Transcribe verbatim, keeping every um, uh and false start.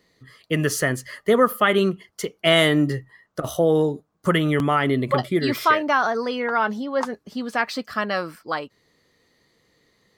in the sense they were fighting to end the whole putting your mind into computers. You shit. Find out later on he wasn't. He was actually kind of like